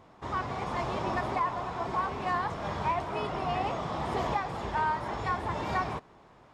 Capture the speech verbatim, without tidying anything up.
Habis lagi because they are going to perform here every day setiap uh, setiap satu jam